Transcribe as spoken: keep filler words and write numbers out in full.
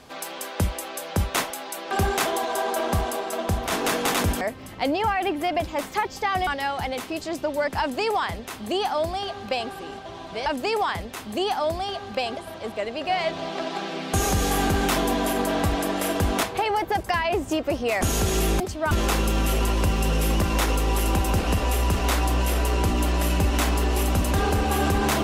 A new art exhibit has touched down in Toronto, and it features the work of the one, the only Banksy. This, of the one, the only Banks is gonna be good. Hey, what's up guys? Deepa here. In Toronto.